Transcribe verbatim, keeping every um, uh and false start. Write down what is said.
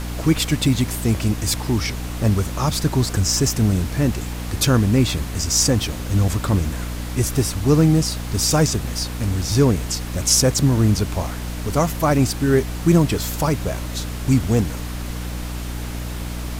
Quick strategic thinking is crucial, and with obstacles consistently impending, determination is essential in overcoming them. It's this willingness, decisiveness, and resilience that sets Marines apart. With our fighting spirit, we don't just fight battles, we win them.